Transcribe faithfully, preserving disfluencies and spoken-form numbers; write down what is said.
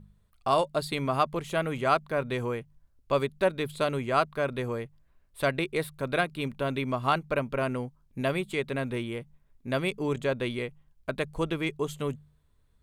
ਆਓ ਅਸੀਂ ਮਹਾਪੁਰਸ਼ਾਂ ਨੂੰ ਯਾਦ ਕਰਦੇ ਹੋਏ, ਪਵਿੱਤਰ ਦਿਵਸਾਂ ਨੂੰ ਯਾਦ ਕਰਦੇ ਹੋਏ, ਸਾਡੀ ਇਸ ਕਦਰਾਂ ਕੀਮਤਾਂ ਦੀ ਮਹਾਨ ਪਰੰਪਰਾ ਨੂੰ ਨਵੀਂ ਚੇਤਨਾ ਦਈਏ, ਨਵੀਂ ਊਰਜਾ ਦਈਏ ਅਤੇ ਖੁਦ ਵੀ ਉਸ ਨੂੰ